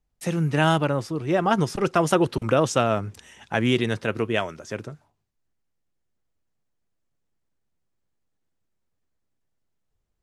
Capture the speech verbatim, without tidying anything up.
Ser un drama para nosotros. Y además nosotros estamos acostumbrados a, a vivir en nuestra propia onda, ¿cierto?